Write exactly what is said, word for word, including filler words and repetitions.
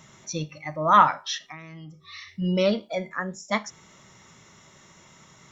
at large and made an unsexy